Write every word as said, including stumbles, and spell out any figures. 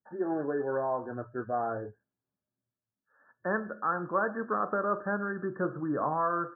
It's the only way we're all going to survive. And I'm glad you brought that up, Henry, because we are